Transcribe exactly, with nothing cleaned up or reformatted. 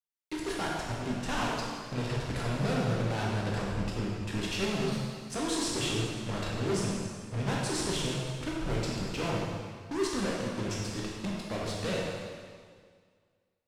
If the fact had leaked out, and it had become known that the man had accompanied him to his chambers, some suspicion might have arisen, and that suspicion took notice of John, who was directly interested in Buck's death.